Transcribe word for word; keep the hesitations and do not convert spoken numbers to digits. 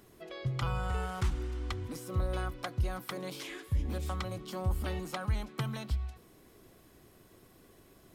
Um, this is my life, I can't finish. With family, true friends, I real privilege.